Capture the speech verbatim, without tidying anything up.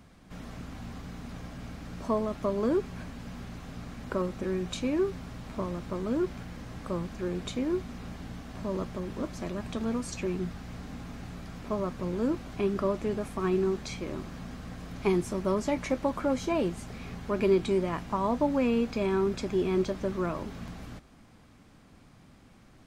pull up a loop, go through two, pull up a loop, go through two, pull up a, whoops, I left a little string, pull up a loop and go through the final two. And so those are triple crochets. We're going to do that all the way down to the end of the row.